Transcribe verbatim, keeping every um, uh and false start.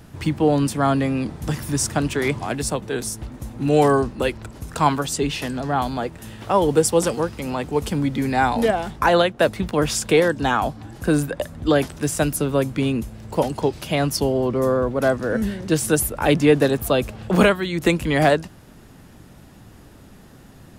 people and surrounding like this country. I just hope there's more like conversation around like, oh, this wasn't working, like what can we do now? Yeah. I like that people are scared now because like the sense of like being quote unquote canceled or whatever, mm-hmm. just this idea that it's like whatever you think in your head